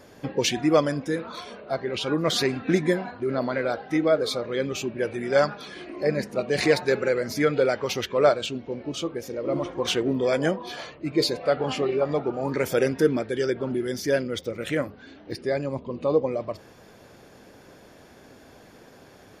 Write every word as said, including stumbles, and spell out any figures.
positivamente a que los alumnos se impliquen de una manera activa, desarrollando su creatividad en estrategias de prevención del acoso escolar. Es un concurso que celebramos por segundo año y que se está consolidando como un referente en materia de convivencia en nuestra región. Este año hemos contado con la participación